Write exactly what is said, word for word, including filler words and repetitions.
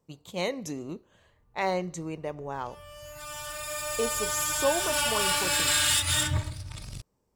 we can do and doing them well. It's of so much more importance